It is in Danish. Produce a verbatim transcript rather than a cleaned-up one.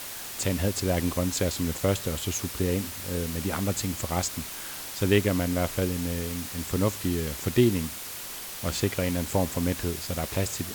tage en halv tallerken grøntsager som det første, og så supplere ind øh, med de andre ting for resten. Så lægger man i hvert fald en, en, en fornuftig øh, fordeling, og sikrer en eller anden form for mæthed, så der er plads til